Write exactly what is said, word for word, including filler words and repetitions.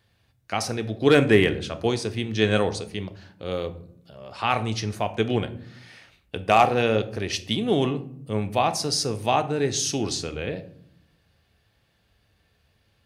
ca să ne bucurăm de ele și apoi să fim generoși, să fim uh, harnici în fapte bune. Dar uh, creștinul învață să vadă resursele